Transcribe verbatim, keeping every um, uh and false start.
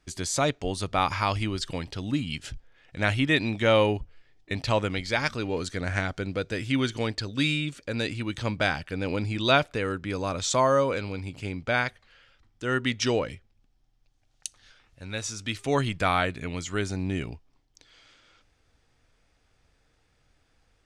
his disciples about how he was going to leave. And now he didn't go and tell them exactly what was going to happen, but that he was going to leave and that he would come back. And that when he left, there would be a lot of sorrow. And when he came back, there would be joy. And this is before he died and was risen new.